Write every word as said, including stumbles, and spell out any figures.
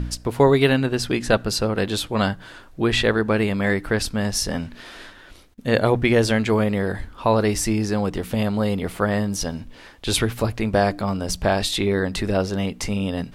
Before we get into this week's episode, I just want to wish everybody a Merry Christmas, and I hope you guys are enjoying your holiday season with your family and your friends, and just reflecting back on this past year in two thousand eighteen, and